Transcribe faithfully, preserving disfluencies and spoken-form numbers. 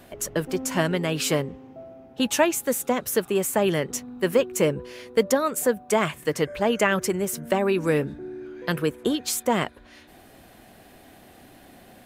of determination. He traced the steps of the assailant, the victim, the dance of death that had played out in this very room. And with each step,